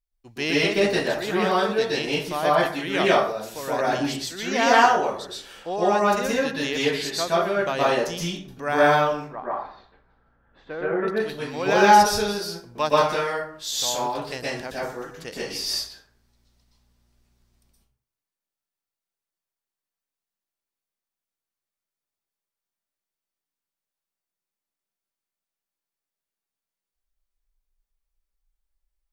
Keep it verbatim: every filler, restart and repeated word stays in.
to bake it at three hundred eighty-five degrees for at least three hours, or until the dish is covered by a deep brown crust. Serve it with molasses, butter, salt, and pepper to taste.